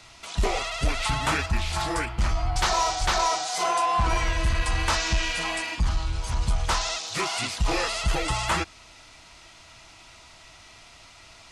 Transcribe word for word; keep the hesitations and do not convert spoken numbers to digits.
Fuck what you niggas drink. This is West Coast.